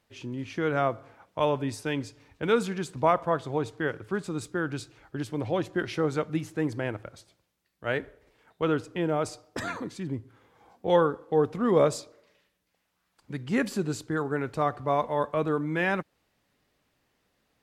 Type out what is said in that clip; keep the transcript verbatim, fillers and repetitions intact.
You should have all of these things. And those are just the byproducts of the Holy Spirit. The fruits of the Spirit just are just when the Holy Spirit shows up, these things manifest, right? Whether it's in us, excuse me, or or through us. The gifts of the Spirit we're going to talk about are other manifestations